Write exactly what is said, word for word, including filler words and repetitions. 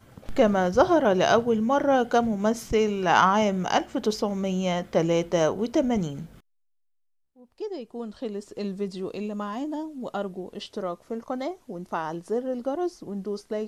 كما ظهر لأول مرة كممثل عام ألف وتسعمية وتلاتة وتمانين. وبكده يكون خلص الفيديو اللي معانا، وأرجو اشتراك في القناة ونفعل زر الجرس وندوس لايك